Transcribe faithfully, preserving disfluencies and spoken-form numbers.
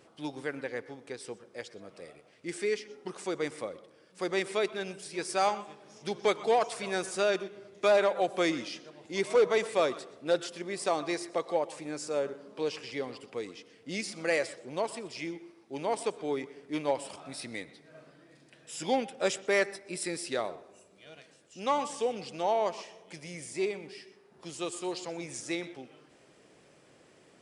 pelo Governo da República sobre esta matéria. E fez porque foi bem feito. Foi bem feito na negociação do pacote financeiro para o país. E foi bem feito na distribuição desse pacote financeiro pelas regiões do país. E isso merece o nosso elogio, o nosso apoio e o nosso reconhecimento. Segundo aspecto essencial. Não somos nós que dizemos que os Açores são um exemplo